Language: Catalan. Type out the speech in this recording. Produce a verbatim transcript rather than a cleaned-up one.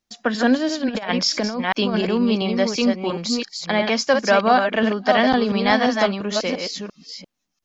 Les persones aspirants que no obtinguin un mínim de cinc punts en aquesta prova resultaran eliminades del procés.